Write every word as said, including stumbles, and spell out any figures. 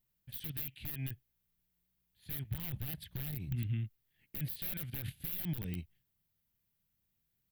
so they can say, wow, that's great. Mm-hmm. Instead of their family